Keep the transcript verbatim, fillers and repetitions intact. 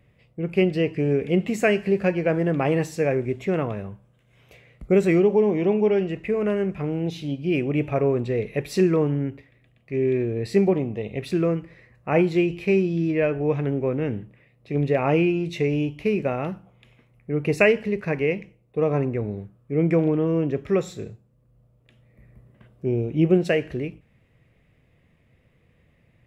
이렇게 이제 그 엔티 사인 클릭하기 가면은 마이너스가 여기 튀어나와요. 그래서 요런, 요런 거를 이제 표현하는 방식이 우리 바로 이제 엡실론 그 심볼인데, 엡실론 아이제이케이라고 하는 거는 지금 이제 아이제이케이가 이렇게 사이클릭하게 돌아가는 경우, 이런 경우는 이제 플러스, 그 이븐 사이클릭,